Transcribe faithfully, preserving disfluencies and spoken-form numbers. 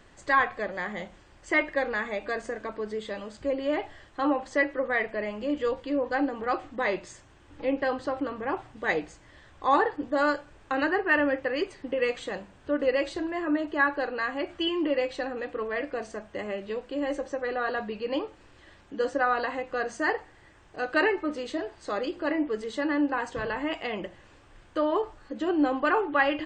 Start करना है, set करना है कर्सर का पोजीशन, उसके लिए हम ऑफसेट प्रोवाइड करेंगे जो कि होगा number of bytes, in terms of number of bytes. और the another parameter is direction. तो डायरेक्शन में हमें क्या करना है, तीन डायरेक्शन हमें प्रोवाइड कर सकते हैं, जो कि है सबसे पहला वाला बिगिनिंग, दूसरा वाला है cursor current position, sorry current position, and last वाला है एंड। तो जो नंबर ऑफ बाइट